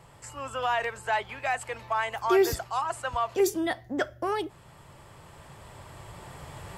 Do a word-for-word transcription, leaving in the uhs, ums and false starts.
Exclusive items that you guys can find on there's, this awesome up. There's no the only.